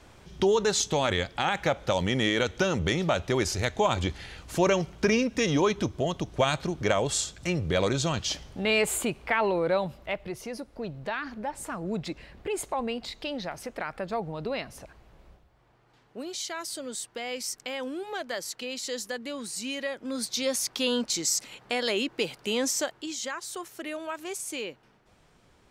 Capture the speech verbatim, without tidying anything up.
toda a história. A capital mineira também bateu esse recorde. Foram trinta e oito vírgula quatro graus em Belo Horizonte. Nesse calorão, é preciso cuidar da saúde, principalmente quem já se trata de alguma doença. O inchaço nos pés é uma das queixas da Delzira nos dias quentes. Ela é hipertensa e já sofreu um A V C.